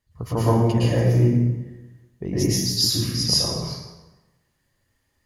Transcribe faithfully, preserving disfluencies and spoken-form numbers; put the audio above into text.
performing heavy basses to Sufi songs.